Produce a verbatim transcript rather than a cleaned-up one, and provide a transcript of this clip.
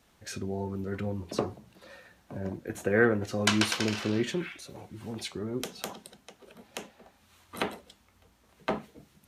next to the wall when they're done. So um, it's there and it's all useful information. So we've one screw out. So